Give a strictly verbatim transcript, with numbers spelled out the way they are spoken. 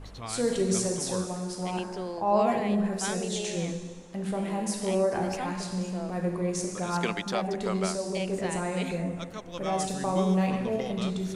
Surgeon said Sir Lancelot, all that you have said is true, and from henceforward outcast me by the grace of God, never to be so wicked as I have been, but as to follow knighthood and to do